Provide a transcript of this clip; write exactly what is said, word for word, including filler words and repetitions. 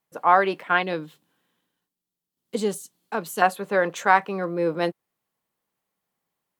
already kind of just obsessed with her and tracking her movements.